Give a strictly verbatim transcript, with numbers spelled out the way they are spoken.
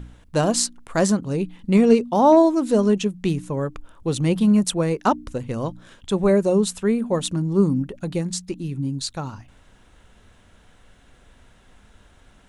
Thus, presently, nearly all the village of Beethorpe was making its way up the hill to where those three horsemen loomed against the evening sky.